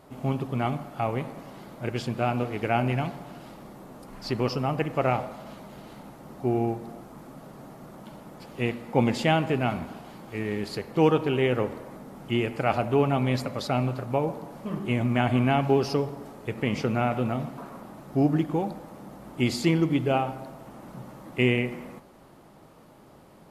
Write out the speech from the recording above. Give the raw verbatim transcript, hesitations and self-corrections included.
junto com a AUE, representando o grande não, se você não reparar o comerciante não, o setor hoteleiro e o trabalhador não está passando trabalho, imagina você o pensionado não, público e sem dúvida é